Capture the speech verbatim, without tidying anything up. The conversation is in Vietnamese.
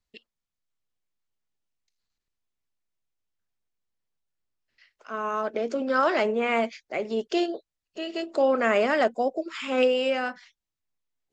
Ờ, để tôi nhớ lại nha, tại vì cái cái cái cô này á là cô cũng hay